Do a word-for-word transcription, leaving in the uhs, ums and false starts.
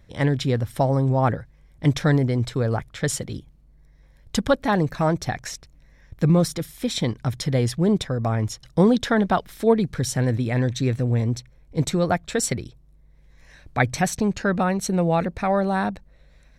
the energy of the falling water and turn it into electricity. To put that in context, the most efficient of today's wind turbines only turn about forty percent of the energy of the wind into electricity. By testing turbines in the Water Power Lab,